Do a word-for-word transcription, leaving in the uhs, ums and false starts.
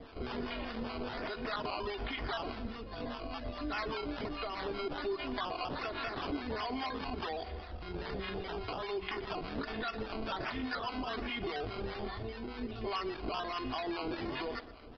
Lantaran Allah